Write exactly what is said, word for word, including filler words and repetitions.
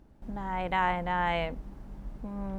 ได้ได้ได้อืม